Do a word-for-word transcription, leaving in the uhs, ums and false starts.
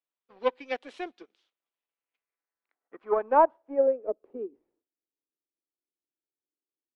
looking at the symptoms. If you are not feeling a peace,